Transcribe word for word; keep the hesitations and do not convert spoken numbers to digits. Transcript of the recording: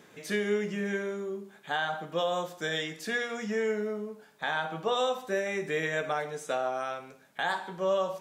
To you, happy birthday to you, happy birthday dear Magnusson, happy birthday.